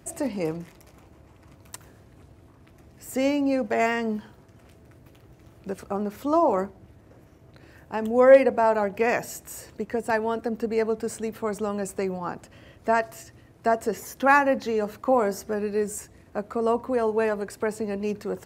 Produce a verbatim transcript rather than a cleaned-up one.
To him, seeing you bang the, on the floor, I'm worried about our guests because I want them to be able to sleep for as long as they want. That, that's a strategy, of course, but it is a colloquial way of expressing a need to